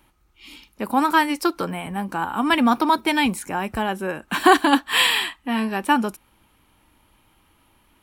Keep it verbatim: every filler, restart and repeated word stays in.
で、こんな感じでちょっとね、なんかあんまりまとまってないんですけど、相変わらず。なんかちゃんと